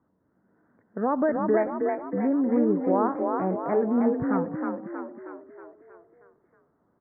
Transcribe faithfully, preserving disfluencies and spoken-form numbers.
Robert Black, Lim Wee Hua, and Alvin Pang.